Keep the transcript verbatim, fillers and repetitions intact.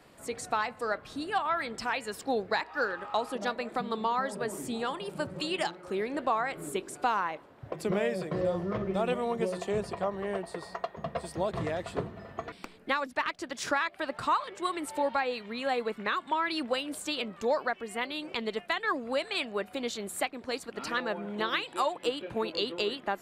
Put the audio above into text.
six five for a P R and ties a school record. Also jumping from Lamar's was Sione Fafita, clearing the bar at six five. It's amazing. You know, not everyone gets a chance to come here. It's just, just lucky, actually. Now it's back to the track for the college women's four by eight relay with Mount Marty, Wayne State, and Dordt representing. And the Defender women would finish in second place with a time of nine oh eight point eight eight. That's